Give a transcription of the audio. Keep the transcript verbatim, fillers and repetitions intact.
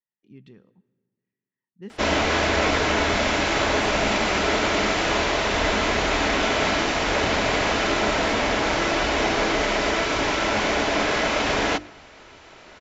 you do. This